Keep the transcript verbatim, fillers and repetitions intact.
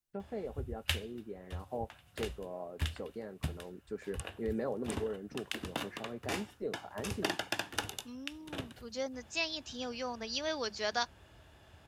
车费也会比较便宜一点，然后这个酒店可能就是因为没有那么多人住，可能会稍微干净和安静一点。嗯，我觉得你的建议挺有用的，因为我觉得